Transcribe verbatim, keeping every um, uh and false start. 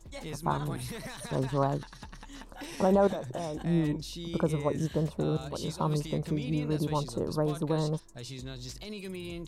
is my straight away. And I know that uh, you, she because of what is, you've been through, uh, what your family's been through, you really want to raise podcast. awareness. Uh, she's not just any comedian.